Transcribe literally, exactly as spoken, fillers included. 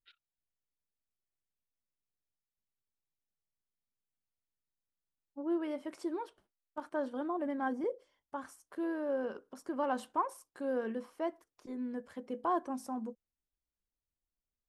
Oui, oui, effectivement, je partage vraiment le même avis parce que, parce que voilà, je pense que le fait qu'ils ne prêtaient pas attention beaucoup